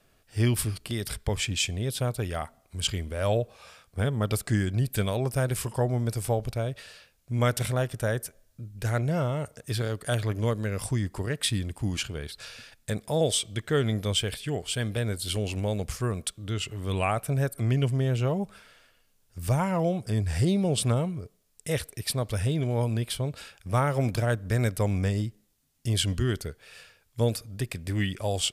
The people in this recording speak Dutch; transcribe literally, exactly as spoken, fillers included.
heel verkeerd gepositioneerd zaten. Ja, misschien wel. Hè, maar dat kun je niet ten alle tijde voorkomen met een valpartij. Maar tegelijkertijd, daarna is er ook eigenlijk nooit meer een goede correctie in de koers geweest. En als de koning dan zegt, joh, Sam Bennett is onze man op front, dus we laten het min of meer zo. Waarom in hemelsnaam, echt, ik snap er helemaal niks van, waarom draait Bennett dan mee in zijn beurten? Want dikke doei als